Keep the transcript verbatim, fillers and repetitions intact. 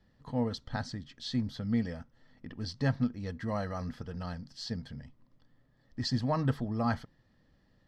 Chorus passage seems familiar. It was definitely a dry run for the Ninth Symphony. This is wonderful life